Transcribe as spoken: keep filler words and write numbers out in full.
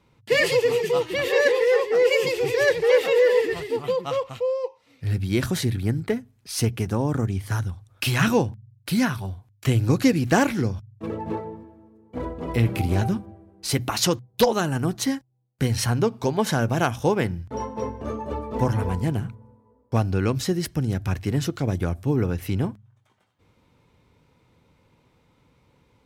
El viejo sirviente se quedó horrorizado. ¿Qué hago? ¿Qué hago? ¡Tengo que evitarlo! El criado se pasó toda la noche pensando cómo salvar al joven. Por la mañana, cuando el hombre se disponía a partir en su caballo al pueblo vecino,